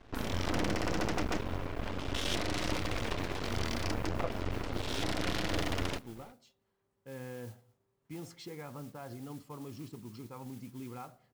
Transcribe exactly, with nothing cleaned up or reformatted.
Uh, penso que chega à vantagem, não de forma justa, porque o jogo estava muito equilibrado,